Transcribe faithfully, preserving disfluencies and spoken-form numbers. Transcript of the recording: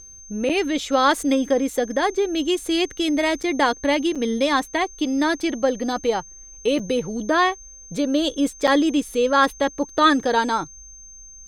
में विश्वास नेईं करी सकदा जे मिगी सेह्त केंदरै च डाक्टरै गी मिलने आस्तै किन्ना चिर बलगना पेआ! एह् बेहूदा ऐ जे में इस चाल्ली दी सेवा आस्तै भुगतान करा ना आं।